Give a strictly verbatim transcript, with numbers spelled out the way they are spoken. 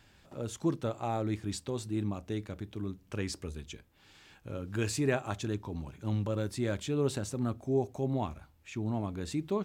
scurtă a lui Hristos din Matei, capitolul treisprezece. Găsirea acelei comori. Împărăția celor se aseamănă cu o comoară și un om a găsit-o